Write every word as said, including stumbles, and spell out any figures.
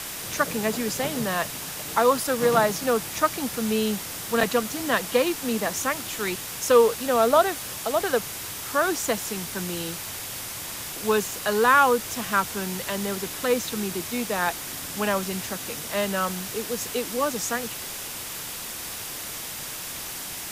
trucking, as you were saying that, I also realized, you know, trucking for me, when I jumped in that, gave me that sanctuary. So, you know, a lot of a lot of the processing for me was allowed to happen, and there was a place for me to do that when I was in trucking, and um, it was it was a sanctuary.